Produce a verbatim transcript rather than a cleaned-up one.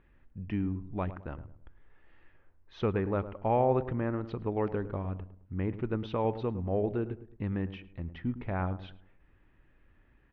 do like them. So they left all the commandments of the Lord their God, made for themselves a molded image and two calves,